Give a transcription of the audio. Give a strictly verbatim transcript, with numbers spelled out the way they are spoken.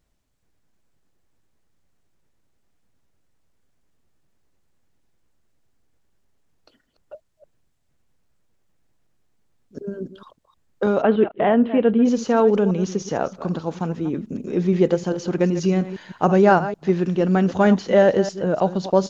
Äh, Also entweder dieses Jahr oder nächstes Jahr. Kommt darauf an, wie, wie wir das alles organisieren. Aber ja, wir würden gerne. Mein Freund, er ist äh, auch aus Bosnien.